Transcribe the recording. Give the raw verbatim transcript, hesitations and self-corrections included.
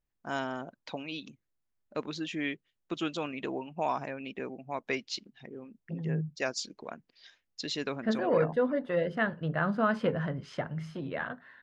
呃同意，而不是去不尊重你的文化，还有你的文化背景，还有你的嗯。价值观，这些都很可是我重要。就会觉得，像你刚刚说要写的很详细啊，